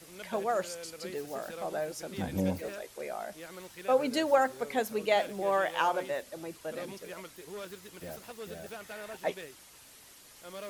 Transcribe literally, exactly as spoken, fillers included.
coerced to do work, although sometimes mm-hmm. it feels like we are. But we do work because we get more out of it than we put into it. Yeah. Yeah. I,